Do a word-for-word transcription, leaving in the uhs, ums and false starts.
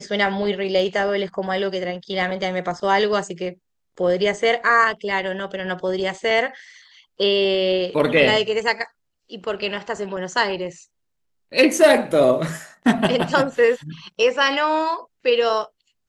suena muy relatable, es como algo que tranquilamente a mí me pasó algo, así que podría ser, ah, claro, no, pero no podría ser. Eh, ¿Por la de qué? que te saca, y porque no estás en Buenos Aires. Exacto. Entonces, esa no, pero